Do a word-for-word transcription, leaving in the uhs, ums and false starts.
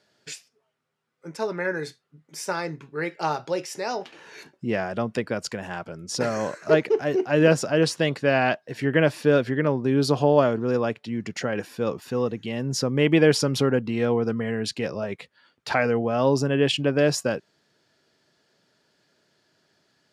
until the Mariners sign Blake, uh, Blake Snell. Yeah, I don't think that's going to happen. So, like, I, I just, I just think that if you're going to fill, if you're going to lose a hole, I would really like you to try to fill, fill it again. So maybe there's some sort of deal where the Mariners get like Tyler Wells in addition to this. That